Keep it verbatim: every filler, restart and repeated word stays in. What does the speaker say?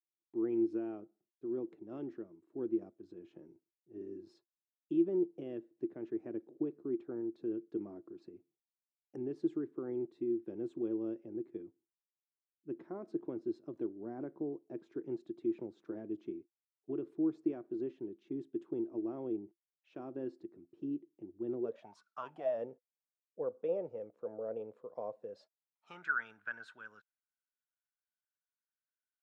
brings out the real conundrum for the opposition is even if the country had a quick return to democracy, and this is referring to Venezuela and the coup, the consequences of the radical extra-institutional strategy would have forced the opposition to choose between allowing Chavez to compete and win elections again, or ban him from running for office, hindering Venezuela's